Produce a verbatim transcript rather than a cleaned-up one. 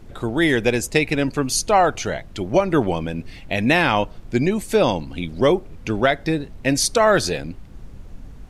career that has taken him from Star Trek to Wonder Woman, and now the new film he wrote, directed, and stars in,